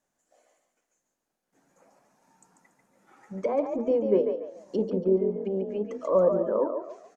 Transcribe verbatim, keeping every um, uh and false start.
That's the way it will be with our love.